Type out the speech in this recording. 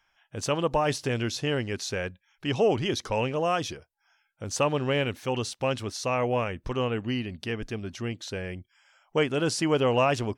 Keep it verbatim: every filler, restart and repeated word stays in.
And some of the bystanders hearing it said, Behold, he is calling Elijah. And someone ran and filled a sponge with sour wine, put it on a reed, and gave it to him to drink, saying, Wait, let us see whether Elijah will